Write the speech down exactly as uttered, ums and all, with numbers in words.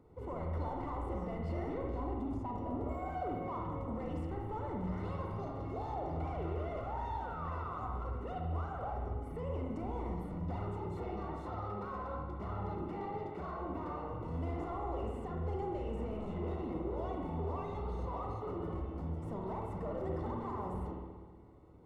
For a clubhouse adventure, you're gonna do something really fun. Race for fun. Sing and dance. Don't you sing our song now. Come and get it, come now. There's always something amazing. So let's go to the clubhouse.